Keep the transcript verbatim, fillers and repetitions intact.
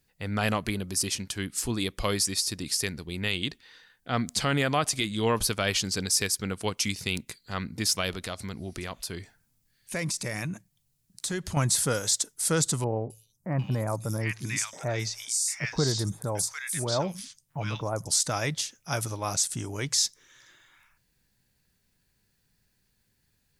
and may not be in a position to fully oppose this to the extent that we need. Um, Tony, I'd like to get your observations and assessment of what you think um, this Labor government will be up to. Thanks, Dan. Two points first. First of all, Anthony Albanese has acquitted himself well on the global stage over the last few weeks.